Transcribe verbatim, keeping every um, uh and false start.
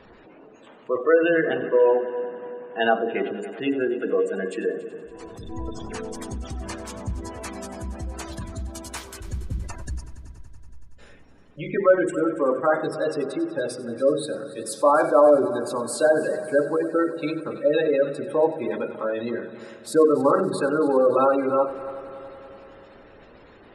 For further info and applications, please visit the Goat Center today. You can register for a practice S A T test in the Go Center. It's five dollars and it's on Saturday, February thirteenth from eight a m to twelve p m at Pioneer. Sylvan Learning Center will allow you an opportunity